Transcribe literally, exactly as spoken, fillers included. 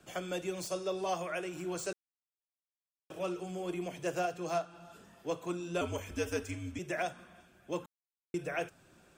محمد صلى الله عليه وسلم: شر الأمور محدثاتها وكل محدثة بدعة وكل بدعة